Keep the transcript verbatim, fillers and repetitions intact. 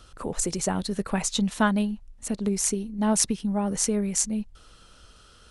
"Of course it is out of the question, Fanny," said Lucy, now speaking rather seriously.